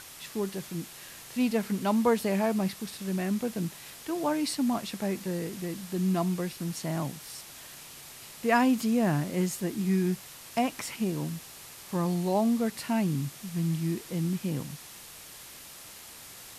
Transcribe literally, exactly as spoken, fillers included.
four different, three different numbers there. How am I supposed to remember them? Don't worry so much about the, the, the numbers themselves. The idea is that you exhale for a longer time than you inhale.